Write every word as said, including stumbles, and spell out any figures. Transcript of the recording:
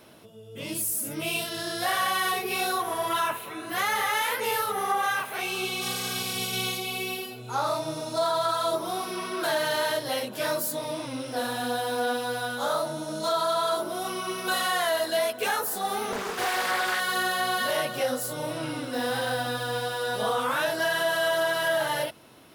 بسم الله الرحمن الرحيم اللهم لك صمنا اللهم لك صمنا لك صمنا